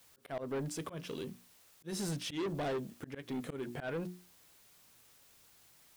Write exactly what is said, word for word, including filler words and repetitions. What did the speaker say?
calibrated sequentially. This is achieved by projecting coded patterns